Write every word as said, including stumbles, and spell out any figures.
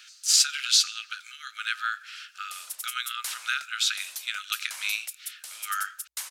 consider just a little bit more whenever uh, going on from that, or say, you know, look at me, or